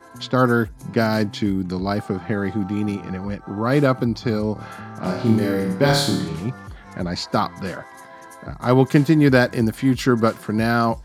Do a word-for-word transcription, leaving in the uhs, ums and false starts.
starter guide to the life of Harry Houdini, and it went right up until uh, he married Bess Houdini, and I stopped there. Uh, I will continue that in the future, but for now,